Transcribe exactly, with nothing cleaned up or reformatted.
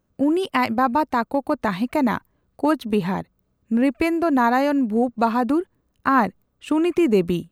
ᱩᱱᱤ ᱟᱡ ᱵᱟᱵᱟ ᱛᱟᱠᱚ ᱠᱚ ᱛᱟᱦᱮᱸ ᱠᱟᱱᱟ ᱠᱳᱪᱵᱤᱦᱟᱨ, ᱱᱨᱤᱯᱮᱱᱫᱨᱚ ᱱᱟᱨᱟᱭᱚᱱ ᱵᱷᱩᱯ ᱵᱟᱦᱟᱫᱩᱨ ᱟᱨ ᱥᱩᱱᱤᱛᱤ ᱫᱮᱵᱤ ᱾